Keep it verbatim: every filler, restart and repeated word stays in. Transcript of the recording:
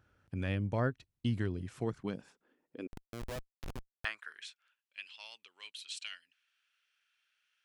And they embarked eagerly forthwith, and anchors, and hauled the ropes astern.